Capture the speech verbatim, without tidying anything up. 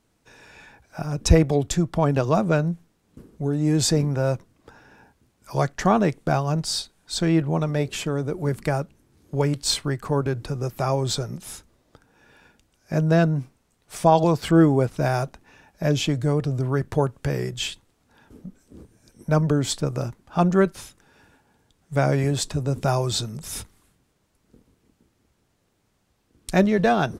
Uh, table two point eleven, we're using the electronic balance, so you'd want to make sure that we've got weights recorded to the thousandth. And then follow through with that as you go to the report page. Numbers to the hundredth, values to the thousandth. And you're done.